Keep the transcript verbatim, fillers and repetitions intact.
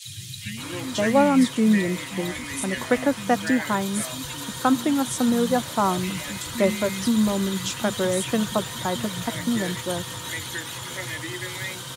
They were on Union Street when a quicker step behind, with something of familiar sound, gave her a few moments' preparation for the sight of Captain Wentworth.